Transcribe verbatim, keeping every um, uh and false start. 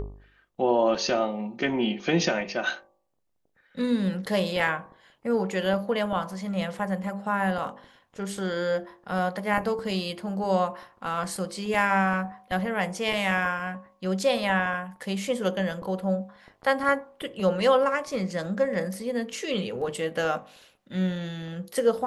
我想跟你分享一下。嗯，可以呀，因为我觉得互联网这些年发展太快了，就是呃，大家都可以通过啊、手机呀、聊天软件呀、邮件呀，可以迅速的跟人沟通，但它对有没有拉近人跟人之间的距离，我觉得，嗯，这个话。